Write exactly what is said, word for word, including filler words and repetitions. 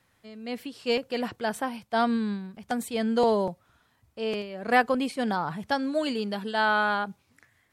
eh, me fijé que las plazas están, están siendo eh, reacondicionadas. Están muy lindas. La,